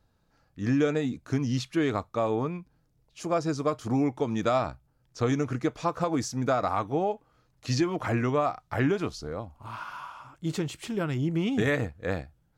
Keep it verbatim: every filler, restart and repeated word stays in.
일 년에 근 이십 조에 가까운 추가 세수가 들어올 겁니다. 저희는 그렇게 파악하고 있습니다라고 기재부 관료가 알려줬어요. 아, 이천십칠 년에 이미? 네. 네.